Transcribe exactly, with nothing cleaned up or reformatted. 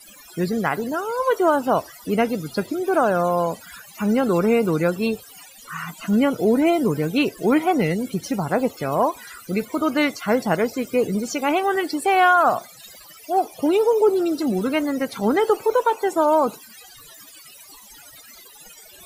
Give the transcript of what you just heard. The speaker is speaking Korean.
요즘 날이 너무 좋아서 일하기 무척 힘들어요. 작년 올해의 노력이 아, 작년 올해의 노력이 올해는 빛을 발하겠죠. 우리 포도들 잘 자랄 수 있게 은지씨가 행운을 주세요. 어, 공이공구님인지 모르겠는데 전에도 포도밭에서